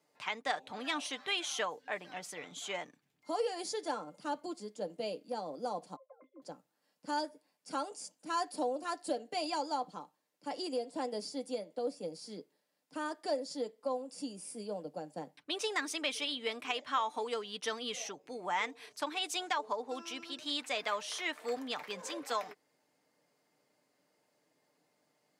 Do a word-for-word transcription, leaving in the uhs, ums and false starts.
谈的同样是对手二零二四人选。侯友宜市长他不只准备要落跑长，他长他从他准备要落跑，他一连串的事件都显示。他更是公器私用的惯犯。民进党新北市议员开炮，侯友宜争议数不完，从黑金到侯侯 G P T， 再到市府秒变靳总。